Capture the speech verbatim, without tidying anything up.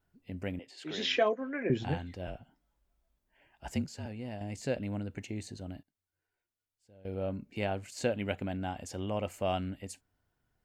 in bringing it to screen. Is it Sheldon, isn't it? And uh, I think so. Yeah, he's certainly one of the producers on it. So um, yeah, I certainly recommend that. It's a lot of fun. It's